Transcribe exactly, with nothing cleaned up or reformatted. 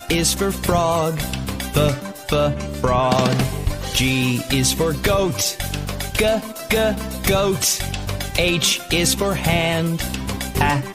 is for frog, f, f, frog. G is for goat, g, g, goat. H is for hand, ha,